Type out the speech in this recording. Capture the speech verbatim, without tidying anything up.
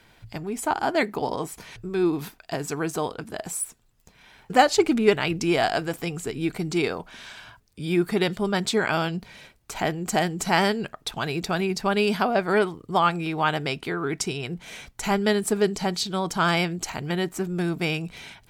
And we saw other goals move as a result of this. That should give you an idea of the things that you can do. You could implement your own ten ten ten, twenty twenty twenty, however long you want to make your routine. ten minutes of intentional time, ten minutes of moving,